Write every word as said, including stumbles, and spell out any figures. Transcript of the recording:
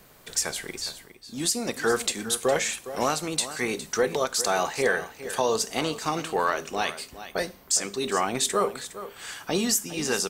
Accessories. Using the curved tubes brush allows me to create dreadlock style hair that follows any contour I'd like by simply drawing a stroke. I use these as a